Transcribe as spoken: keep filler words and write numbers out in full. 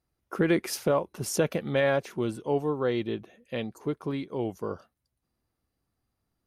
Critics felt the second match was overrated and quickly over.